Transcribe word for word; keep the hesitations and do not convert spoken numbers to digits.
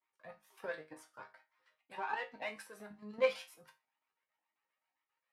Ein völliges Wrack. Ihre alten Ängste sind nichts.